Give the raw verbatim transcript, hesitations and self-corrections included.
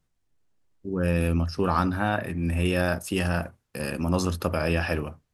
ومشهور عنها إن هي فيها آه، مناظر طبيعية حلوة.